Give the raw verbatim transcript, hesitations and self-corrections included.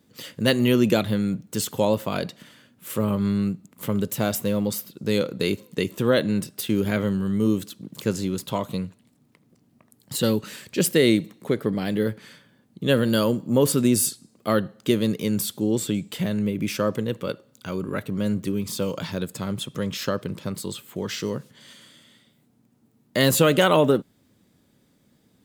and that nearly got him disqualified from from the test. They almost they they they threatened to have him removed because he was talking. So just a quick reminder, you never know. Most of these are given in school, so you can maybe sharpen it, but I would recommend doing so ahead of time. So bring sharpened pencils for sure. And so I got all the